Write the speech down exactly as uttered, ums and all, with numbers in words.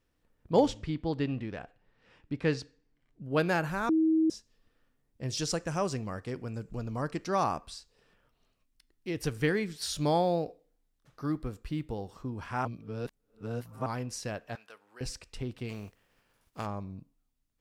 Most people didn't do that, because when that happens, and it's just like the housing market, when the when the market drops, it's a very small group of people who have the, the mindset and the risk-taking um,